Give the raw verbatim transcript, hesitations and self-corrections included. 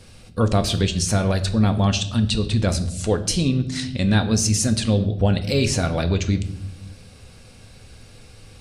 Earth observation satellites were not launched until two thousand fourteen, and that was the Sentinel one A satellite, which we've